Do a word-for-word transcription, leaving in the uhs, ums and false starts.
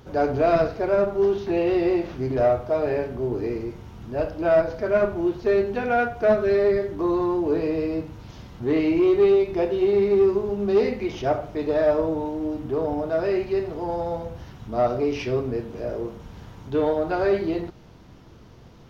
Nagla escaramuze, bilaka ergoe. Nagla escaramuze, dalaka ergoe. Vele gadiu, megishappedau, donayen ron, marisho mebau, donayen